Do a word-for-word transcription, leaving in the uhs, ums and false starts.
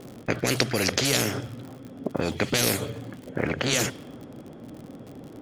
¿A cuánto por el Kia? ¿O qué pedo? El Kia.